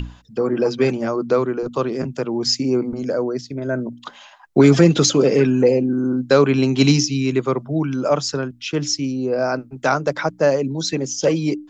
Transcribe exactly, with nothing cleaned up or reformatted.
الدوري الاسباني او الدوري الايطالي انتر وسي ميل او اي سي ميلان ويوفنتوس، ال- الدوري الانجليزي ليفربول ارسنال تشيلسي. انت عندك حتى الموسم السيء